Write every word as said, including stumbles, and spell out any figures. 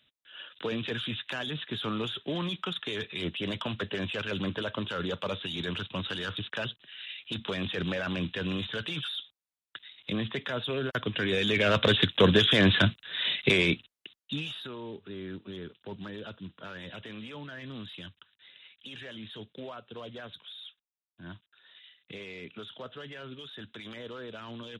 Pueden ser fiscales, que son los únicos que eh, tiene competencia realmente la Contraloría para seguir en responsabilidad fiscal, y pueden ser meramente administrativos. En este caso, la Contraloría Delegada para el sector defensa eh, hizo, eh, eh, por, eh, atendió una denuncia y realizó cuatro hallazgos. ¿eh? Eh, los cuatro hallazgos, el primero era uno de